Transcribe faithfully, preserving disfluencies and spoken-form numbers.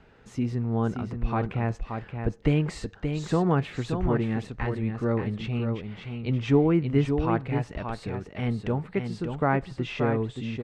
season one season of the podcast. Of podcast. But thanks, but thanks so much for so supporting much us for supporting as we grow, as and, we change. grow and change. Enjoy, Enjoy this podcast, this podcast episode, episode, and don't forget and to subscribe to the show so you